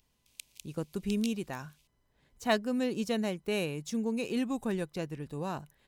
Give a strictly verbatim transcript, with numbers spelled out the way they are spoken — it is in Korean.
이것도 비밀이다. 자금을 이전할 때 중공의 일부 권력자들을 도와